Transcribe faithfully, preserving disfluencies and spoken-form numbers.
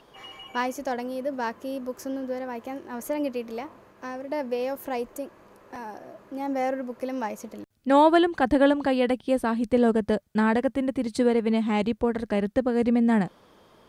വായിച്ച് തുടങ്ങിയത്. ബാക്കി ബുക്സൊന്നും ഇതുവരെ വായിക്കാൻ അവസരം കിട്ടിയിട്ടില്ല. അവരുടെ വേ ഓഫ് റൈറ്റിംഗ് ഞാൻ വേറൊരു ബുക്കിലും വായിച്ചിട്ടില്ല. നോവലും കഥകളും കൈയടക്കിയ സാഹിത്യലോകത്ത് നാടകത്തിന്റെ തിരിച്ചുവരവിന് ഹാരി പോട്ടർ കരുത്ത് പകരുമെന്നാണ്